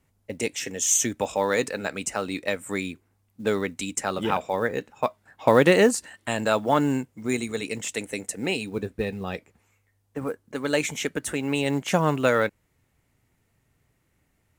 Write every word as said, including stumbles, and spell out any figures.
addiction is super horrid, and let me tell you every lurid detail of yeah. how horrid it, ho- horrid it is. And uh, one really, really interesting thing to me would have been like the the relationship between me and Chandler, and